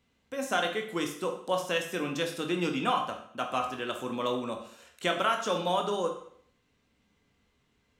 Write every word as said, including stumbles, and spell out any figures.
Pensare che questo possa essere un gesto degno di nota da parte della Formula uno, che abbraccia un modo